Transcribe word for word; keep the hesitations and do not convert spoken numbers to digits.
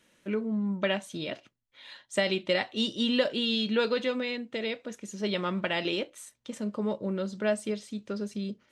solo un brasier. O sea, literal. Y, y, lo- y luego yo me enteré, pues, que eso se llaman bralets, que son como unos brasiercitos así